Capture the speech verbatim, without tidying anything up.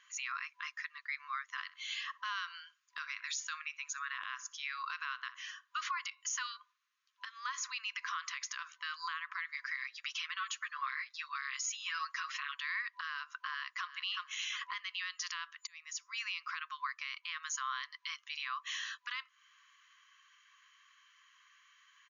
You, I, I couldn't agree more with that. Um, okay, there's so many things I want to ask you about that. Before I do, so unless we need the context of the latter part of your career, you became an entrepreneur, you were a C E O and co-founder of a company, and then you ended up doing this really incredible work at Amazon and video. But I'm